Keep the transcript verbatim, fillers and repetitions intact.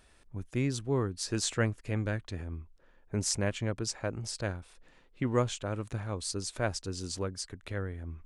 With these words his strength came back to him, and snatching up his hat and staff, he rushed out of the house as fast as his legs could carry him.